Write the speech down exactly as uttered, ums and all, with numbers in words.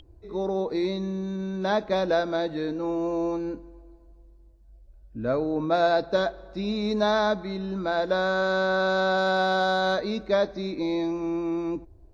إنك لمجنون لو ما تأتينا بالملائكة إن